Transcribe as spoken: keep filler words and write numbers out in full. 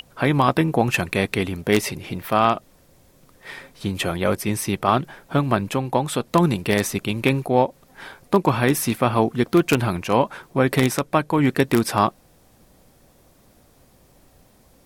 喺馬丁廣場嘅紀念碑前獻花。現場有展示板向民眾講述當年嘅事件經過。當局喺事發後亦都進行咗為期十八個月嘅調查。